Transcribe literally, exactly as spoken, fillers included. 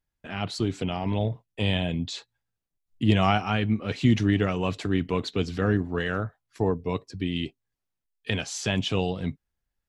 absolutely phenomenal. And, you know, I, I'm a huge reader. I love to read books, but it's very rare for a book to be an essential